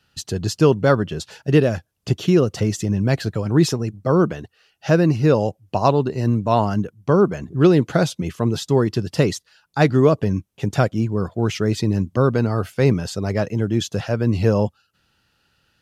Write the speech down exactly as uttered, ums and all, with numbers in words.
to distilled beverages. I did a tequila tasting in Mexico, and recently bourbon, Heaven Hill bottled in bond bourbon. It really impressed me from the story to the taste. I grew up in Kentucky where horse racing and bourbon are famous, and I got introduced to Heaven Hill